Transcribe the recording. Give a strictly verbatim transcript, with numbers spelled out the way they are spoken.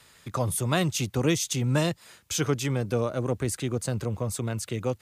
konsumenci, turyści, my przychodzimy do Europejskiego Centrum Konsumenckiego,